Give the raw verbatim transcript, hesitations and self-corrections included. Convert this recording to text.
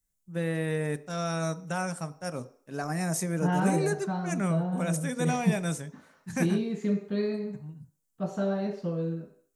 de, estaba, daban Hamtaro. En la mañana sí, pero Ah, terrible ya, temprano, como a las Hamtaro, seis de sí. la mañana sí. Sí, siempre pasaba eso. eh,